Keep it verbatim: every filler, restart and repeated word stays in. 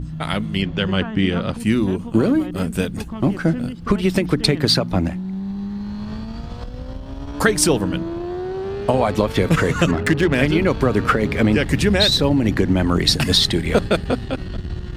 I mean, there might be a, a few. Really? Uh, that. Okay. Uh, Who do you think would take us up on that? Craig Silverman. Oh, I'd love to have Craig come on. Could you imagine? And you know Brother Craig. I mean, yeah, could you imagine? So many good memories in this studio.